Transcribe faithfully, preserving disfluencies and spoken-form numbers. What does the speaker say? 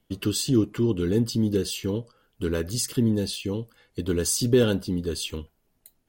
gravite aussi autour de l'intimidation, de la discrimination et de la cyber-intimidation.